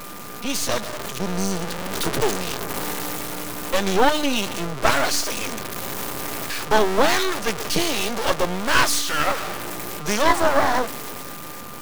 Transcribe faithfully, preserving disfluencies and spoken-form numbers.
He said, you need to pay. And he only embarrassed him. But when the king or the master, the overall